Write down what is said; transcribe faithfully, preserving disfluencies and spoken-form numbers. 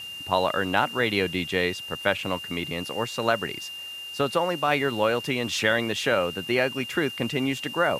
Paula are not radio D Js, professional comedians, or celebrities. So it's only by your loyalty and sharing the show that The Ugly Truth continues to grow.